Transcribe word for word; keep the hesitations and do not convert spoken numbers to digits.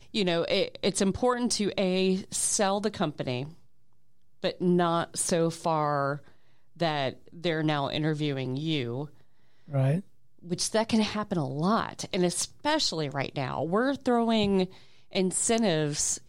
you know, it, it's important to, A, sell the company, but not so far that they're now interviewing you. Right. Which that can happen a lot. And especially right now, we're throwing incentives